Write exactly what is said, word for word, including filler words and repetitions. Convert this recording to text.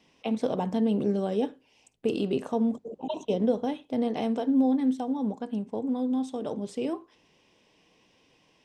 Em sợ bản thân mình bị lười á, bị bị không, không phát triển được ấy, cho nên là em vẫn muốn em sống ở một cái thành phố mà nó nó sôi động một xíu.